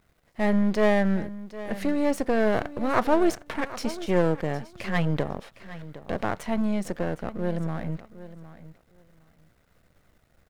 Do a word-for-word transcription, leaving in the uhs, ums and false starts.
And um, a few years ago, well, I've always practiced yoga, kind of, but about ten years ago I got really more in,